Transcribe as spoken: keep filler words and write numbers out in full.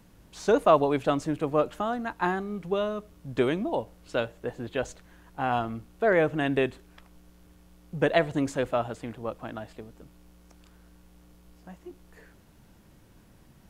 So far what we've done seems to have worked fine, and we're doing more. So this is just um, very open-ended, but everything so far has seemed to work quite nicely with them. So I think